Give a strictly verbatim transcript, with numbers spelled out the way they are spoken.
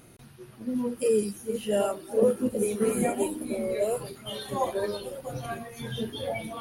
ijambo rimwe rikura imvururu